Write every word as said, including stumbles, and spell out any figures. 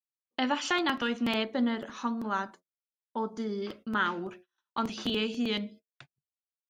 Efallai nad oedd neb yn yr honglad o dŷ mawr, ond hi ei hun.